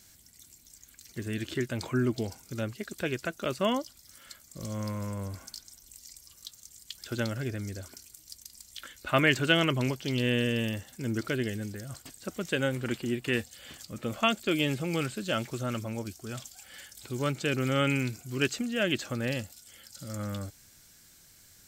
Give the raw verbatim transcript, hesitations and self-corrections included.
그래서 이렇게 일단 걸르고 그 다음 깨끗하게 닦아서 어, 저장을 하게 됩니다. 바멜 저장하는 방법 중에는 몇 가지가 있는데요. 첫 번째는 그렇게 이렇게 어떤 화학적인 성분을 쓰지 않고서 하는 방법이 있고요. 두 번째로는 물에 침지하기 전에 어,